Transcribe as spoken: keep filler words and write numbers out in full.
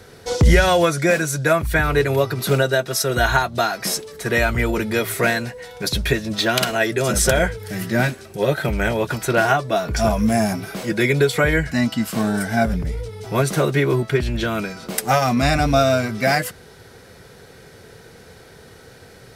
Yo, what's good? This is Dumbfounded and welcome to another episode of the Hot Box. Today I'm here with a good friend, Mister Pigeon John. How you doing, sir? How you doing? Welcome, man. Welcome to the Hot Box. Oh, man. You digging this right here? Thank you for having me. Why don't you tell the people who Pigeon John is? Oh, man, I'm a guy from